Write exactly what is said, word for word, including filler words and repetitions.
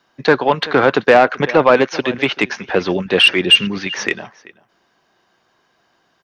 Hintergrund gehörte Berg mittlerweile zu den wichtigsten Personen der schwedischen Musikszene.